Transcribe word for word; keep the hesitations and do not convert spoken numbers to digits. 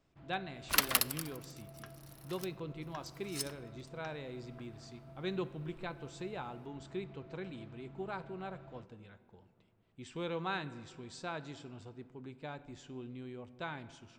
Dan nasce da New York City, dove continuò a scrivere, a registrare e a esibirsi, avendo pubblicato sei album, scritto tre libri e curato una raccolta di racconti. I suoi romanzi, i suoi saggi sono stati pubblicati sul New York Times,